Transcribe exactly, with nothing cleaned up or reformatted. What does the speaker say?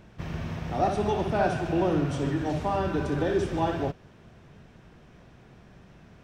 Now that's a little fast for balloons, so you're going to find that today's flight will